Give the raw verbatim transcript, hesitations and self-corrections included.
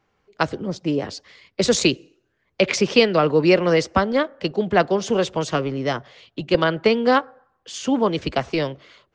hace unos días. Eso sí, exigiendo al Gobierno de España que cumpla con su responsabilidad y que mantenga su bonificación,